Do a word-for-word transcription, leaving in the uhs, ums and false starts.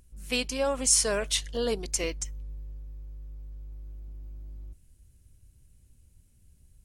Video Research Limited